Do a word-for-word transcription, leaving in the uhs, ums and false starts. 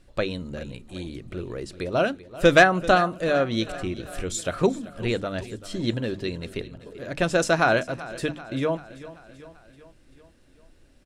in den i Blu-ray-spelaren. Förväntan övergick till frustration redan efter tio minuter in i filmen. Jag kan säga så här att John